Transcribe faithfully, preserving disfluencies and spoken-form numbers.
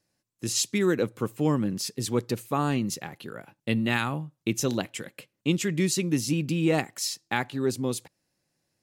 The spirit of performance is what defines Acura, and now it's electric. Introducing the Z D X, Acura's most